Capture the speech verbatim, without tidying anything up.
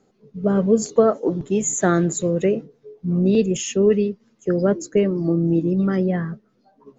babuzwa ubwisanzure n'iri shuri ryubatswe mu mirima yabo